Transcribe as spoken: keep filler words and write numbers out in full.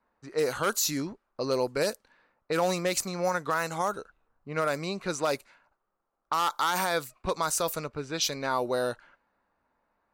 it hurts you a little bit, it only makes me want to grind harder. You know what I mean? Because, like, I, I have put myself in a position now where